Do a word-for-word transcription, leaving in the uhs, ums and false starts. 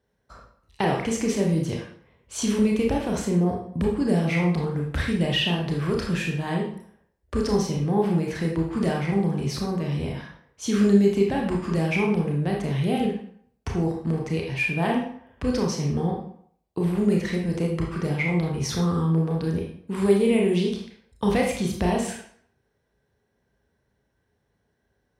Alors, qu'est-ce que ça veut dire? Si vous mettez pas forcément beaucoup d'argent dans le prix d'achat de votre cheval, potentiellement vous mettrez beaucoup d'argent dans les soins derrière. Si vous ne mettez pas beaucoup d'argent dans le matériel pour monter à cheval, potentiellement vous mettrez peut-être beaucoup d'argent dans les soins à un moment donné. Vous voyez la logique? En fait, ce qui se passe,